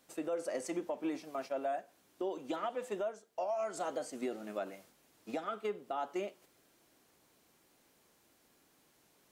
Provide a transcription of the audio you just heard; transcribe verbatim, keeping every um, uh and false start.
Figures ऐसे भी population माशाल्लाह है, तो यहाँ पे फिगर्स और ज्यादा सिवियर होने वाले हैं। यहाँ के बातें